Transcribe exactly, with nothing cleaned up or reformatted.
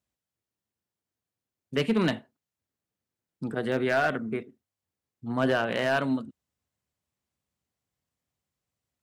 देखी तुमने? गजब यार, बे- मजा आ गया यार।